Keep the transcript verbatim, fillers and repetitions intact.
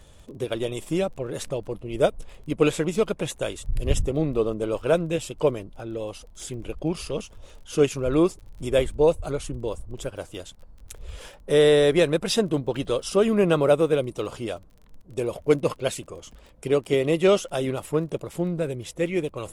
de Galianicía por esta oportunidad y por el servicio que prestáis en este mundo donde los grandes se comen a los sin recursos. Sois una luz y dais voz a los sin voz. Muchas gracias. Eh, bien, me presento un poquito. Soy un enamorado de la mitología, de los cuentos clásicos. Creo que en ellos hay una fuente profunda de misterio y de conocimiento.